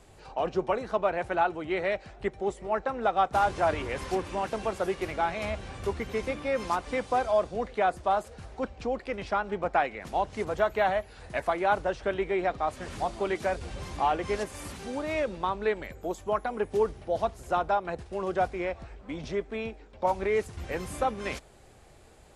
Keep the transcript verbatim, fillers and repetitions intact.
और जो बड़ी खबर है फिलहाल वो ये है कि पोस्टमार्टम लगातार जारी है। इस पोस्टमार्टम पर सभी की निगाहें हैं क्योंकि तो केके के माथे पर और होंठ के आसपास कुछ चोट के निशान भी बताए गए हैं। मौत की वजह क्या है, एफआईआर दर्ज कर ली गई है आकस्मिक मौत को लेकर, लेकिन इस पूरे मामले में पोस्टमार्टम रिपोर्ट बहुत ज्यादा महत्वपूर्ण हो जाती है। बीजेपी, कांग्रेस, इन सब ने